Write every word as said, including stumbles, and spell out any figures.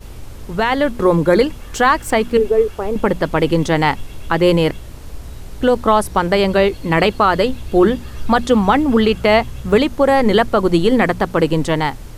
வேலோட்ரோம்களில் track சைக்கிள்கள் பயன்படுத்தப்படுகின்றன. அதே நேரம் சைக்ளோகிராஸ் பந்தயங்கள் நடைபாதை, புல் மற்றும் மண் உள்ளிட்ட வெளிப்புற நிலப்பகுதியில் நடத்தப்படுகின்றன.